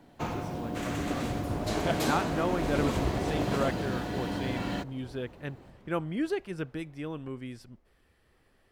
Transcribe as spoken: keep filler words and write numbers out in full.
Like, not knowing that it was the same director or same music. And, you know, music is a big deal in movies.